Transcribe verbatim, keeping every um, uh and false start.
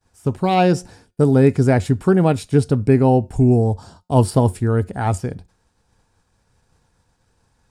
Surprise, the lake is actually pretty much just a big old pool of sulfuric acid.